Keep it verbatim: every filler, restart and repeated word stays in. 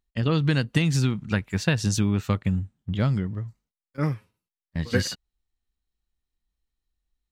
It's always been a thing since, we, like I said, since we were fucking younger, bro. Oh, it's just